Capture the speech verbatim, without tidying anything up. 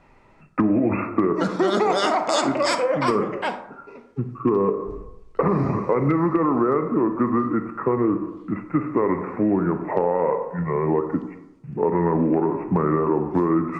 Doorstep. It's, uh, I never got around to it because it, it's kind of, it's just started falling apart, you know, like it's, I don't know what it's made out of, birds.